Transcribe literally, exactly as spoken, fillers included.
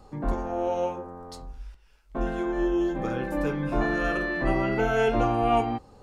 Gott jubelt dem Herrn, Halleluja.